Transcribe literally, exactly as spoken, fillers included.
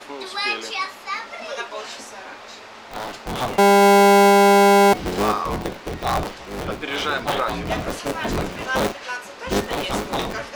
Мы успели. На полчаса раньше. Вау. Опережаем график. Я посылаю, что в двенадцать пятнадцать точно есть.